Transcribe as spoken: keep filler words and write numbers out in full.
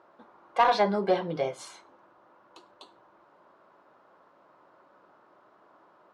Trajano Bermúdez.